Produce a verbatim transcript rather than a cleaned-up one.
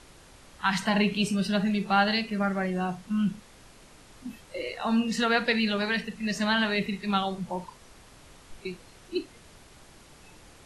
Ah, está riquísimo, se lo hace mi padre, qué barbaridad. Mm. Eh, aún se lo voy a pedir, lo voy a ver este fin de semana, le voy a decir que me haga un poco. Sí.